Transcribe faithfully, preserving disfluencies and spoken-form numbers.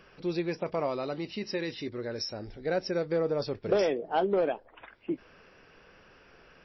Tu usi questa parola, l'amicizia è reciproca, Alessandro. Grazie davvero della sorpresa. Bene, allora... Sì.